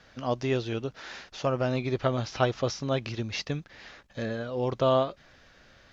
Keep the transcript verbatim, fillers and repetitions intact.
adı yazıyordu. Sonra ben de gidip hemen sayfasına girmiştim. Ee, orada